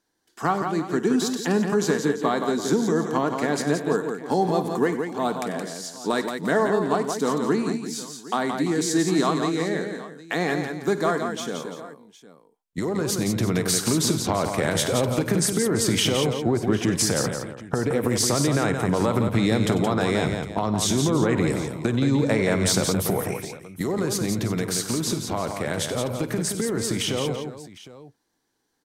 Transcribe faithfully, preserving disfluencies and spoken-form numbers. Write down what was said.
Proudly produced and presented by the Zoomer Podcast Network, home of great podcasts like Marilyn Lightstone Reads, Idea City on the Air, and The Garden Show. You're listening to an exclusive podcast of The Conspiracy Show with Richard Serra. Heard every Sunday night from eleven p.m. to one a.m. on Zoomer Radio, the new A M seven forty. You're listening to an exclusive podcast of The Conspiracy Show.